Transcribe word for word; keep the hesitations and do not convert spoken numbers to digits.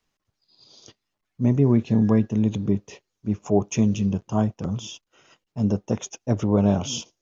Maybe we can wait a little bit before changing the titles and the text everywhere else.